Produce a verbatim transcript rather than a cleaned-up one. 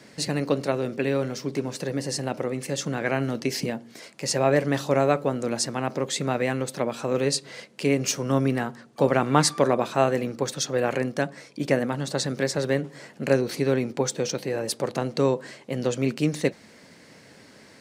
Se han encontrado empleo en los últimos tres meses en la provincia es una gran noticia, que se va a ver mejorada cuando la semana próxima vean los trabajadores que en su nómina cobran más por la bajada del impuesto sobre la renta y que además nuestras empresas ven reducido el impuesto de sociedades. Por tanto, en dos mil quince...